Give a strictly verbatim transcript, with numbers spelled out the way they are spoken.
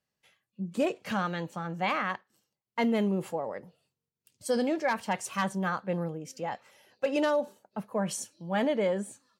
get comments on that, and then move forward. So the new draft text has not been released yet. But you know, of course, when it is,